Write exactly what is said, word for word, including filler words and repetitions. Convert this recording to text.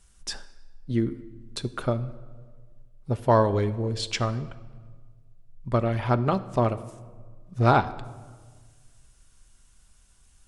you to come, the faraway voice chimed. But I had not thought of that.